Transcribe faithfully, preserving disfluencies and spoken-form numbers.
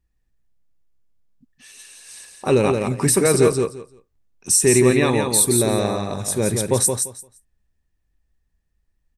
Allora, in questo caso, se rimaniamo sulla, sulla risposta